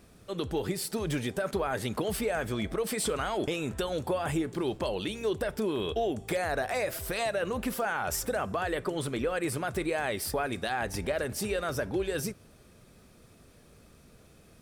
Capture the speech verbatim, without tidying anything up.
Por estúdio de tatuagem confiável e profissional? Então corre pro Paulinho Tatu. O cara é fera no que faz. Trabalha com os melhores materiais, qualidade, garantia nas agulhas e